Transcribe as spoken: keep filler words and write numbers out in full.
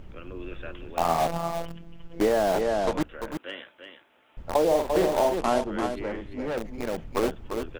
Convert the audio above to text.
Gonna move this out of the way. Uh, yeah, yeah. Bam, bam. Oh, yeah, we have all kinds of reasons. You have, you know, birth, birth.